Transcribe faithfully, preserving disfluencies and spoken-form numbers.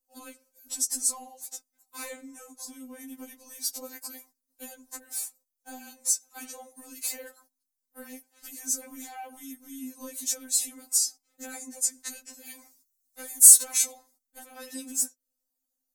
Light just dissolved. I have no clue what anybody believes politically, and proof, and I don't really care, right? Because uh, we have, we, we like each other as humans, and I think that's a good thing. I think it's special, and I think it's